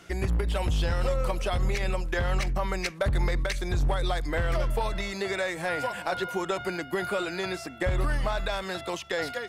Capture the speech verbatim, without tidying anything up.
In this bitch, I'm sharing them. Come try me and I'm daring them. I'm in the back of Maybachs and this white like Maryland. Fuck these niggas, they hang. I just pulled up in the green color and then it's a gator. My diamonds go skate.